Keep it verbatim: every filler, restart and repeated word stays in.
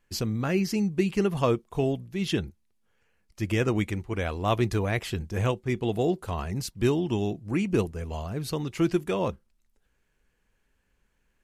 this amazing beacon of hope called Vision. Together we can put our love into action to help people of all kinds build or rebuild their lives on the truth of God.